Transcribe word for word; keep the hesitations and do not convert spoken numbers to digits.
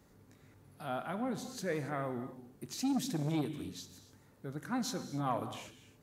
Uh, I want to say how, it seems to me at least, that the concept of knowledge